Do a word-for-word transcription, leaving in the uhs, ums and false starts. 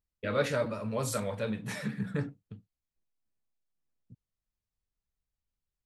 يا باشا بقى موزع معتمد.